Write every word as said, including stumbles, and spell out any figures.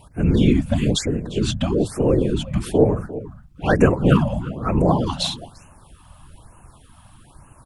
and you've answered just told for you as before. I don't know. I'm lost.